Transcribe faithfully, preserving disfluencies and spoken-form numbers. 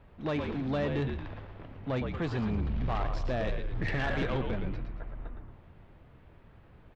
like lead, like prison box that cannot be opened.